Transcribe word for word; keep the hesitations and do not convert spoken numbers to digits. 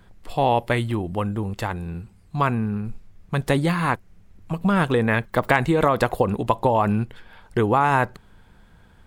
พอไปอยู่บนดวงจันทร์มันมันจะยากมากๆเลยนะกับการที่เราจะขนอุปกรณ์หรือว่า